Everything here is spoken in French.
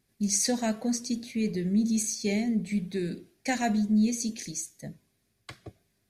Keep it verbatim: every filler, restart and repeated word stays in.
Il sera constitué de miliciens du de carabiniers cyclistes.